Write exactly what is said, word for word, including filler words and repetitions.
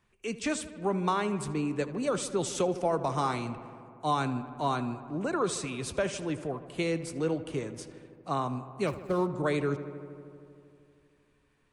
It just reminds me that we are still so far behind on on literacy, especially for kids, little kids, um, you know, third graders.